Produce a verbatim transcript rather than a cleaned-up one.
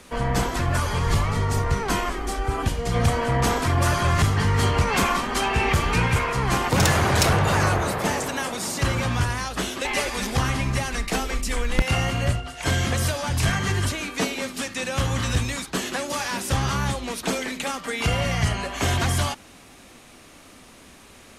Comprehend. I saw